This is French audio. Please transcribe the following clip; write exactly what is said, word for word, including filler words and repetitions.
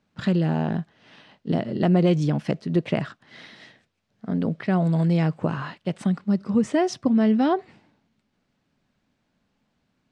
après la, la, la maladie, en fait, de Claire. Donc là, on en est à quoi? quatre cinq mois de grossesse pour Malva.